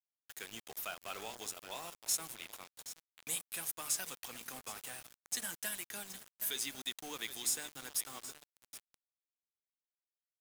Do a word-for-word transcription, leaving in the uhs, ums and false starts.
reconnu pour faire valoir vos avoirs sans vous les prendre. Mais quand vous pensez à votre premier compte bancaire, tu sais, dans le temps à l'école, vous faisiez vos dépôts avec vos cèpes dans la petite enveloppe.